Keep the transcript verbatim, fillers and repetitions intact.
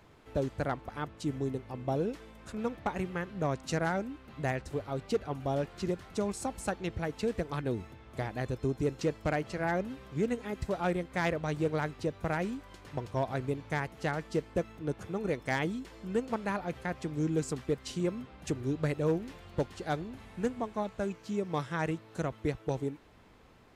từ trầm áp chỉ mùi nâng ẩm bal không bạc ri man đỏ trơn để vừa ao chết ẩm bal chỉ đẹp châu sóc sạch này play chơi tiếng on nụ cả đại tu tiên chết play trơn với nâng ai vừa ao riêng cai đã bao dương lang chết play bằng co ao miền ca cháo chếtទឹកnực nông riêng cái nâng ban đa ao ca chủng ngư lơ sầm biệt chiếm chủng ngư bè đống bộc ấn nâng bằng co tới chia mà hai đi cọp bẹt bò viên